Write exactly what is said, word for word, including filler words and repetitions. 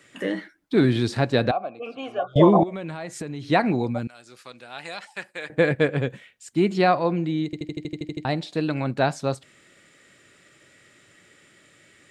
Du, das hat ja dabei nichts. New Woman heißt ja nicht Young Woman, also von daher. Es geht ja um die Einstellung und das, was